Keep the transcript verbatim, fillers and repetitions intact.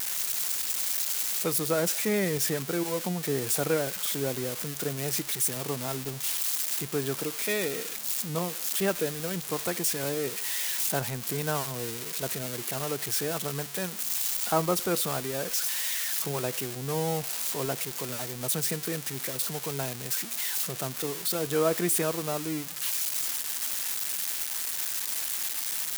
Pues tú sabes que siempre hubo como que esa riva- rivalidad entre Messi y Cristiano Ronaldo. Y pues yo creo que, no, fíjate, a mí no me importa que sea de, de Argentina o de latinoamericano o lo que sea, realmente ambas personalidades, como la que uno, o la que con la que más me siento identificado es como con la de Messi. Por lo tanto, o sea, yo veo a Cristiano Ronaldo y